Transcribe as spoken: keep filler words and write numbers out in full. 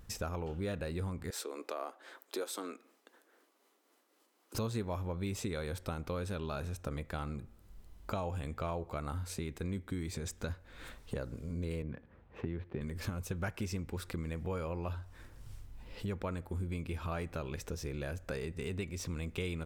sitä haluaa viedä johonkin suuntaan, mutta jos on tosi vahva visio jostain toisenlaisesta, mikä on kauhean kaukana siitä nykyisestä, ja niin se justiin, niin kuin sanoit, se väkisin puskeminen voi olla jopa niin kuin hyvinkin haitallista sille, että etenkin semmoinen keino